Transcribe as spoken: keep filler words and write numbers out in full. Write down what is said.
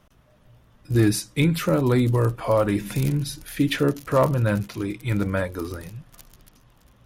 These intra-Labour Party themes featured prominently in the magazine.